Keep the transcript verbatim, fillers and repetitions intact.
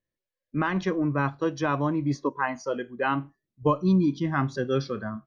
من که اون وقتا جوانی بیست و پنج ساله بودم با این یکی همصدا شدم.